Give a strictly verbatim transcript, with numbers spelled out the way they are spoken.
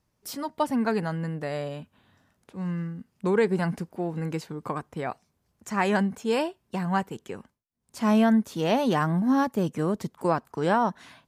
친오빠 생각이 났는데 좀 노래 그냥 듣고 오는 게 좋을 것 같아요. 자이언티의 양화대교. 자이언티의 양화대교 듣고 왔고요.